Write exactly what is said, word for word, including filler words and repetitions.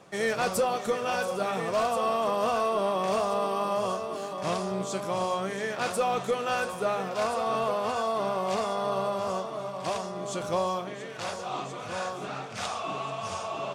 عطاکن از زهرا آنچه خواهی عطاکن از زهرا آنچه خواهی